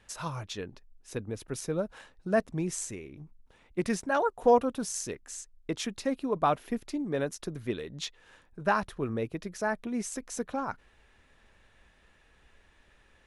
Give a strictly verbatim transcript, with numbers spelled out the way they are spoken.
"Sergeant," said Miss Priscilla, "let me see. It is now a quarter to six. It should take you about fifteen minutes to the village. That will make it exactly six o'clock."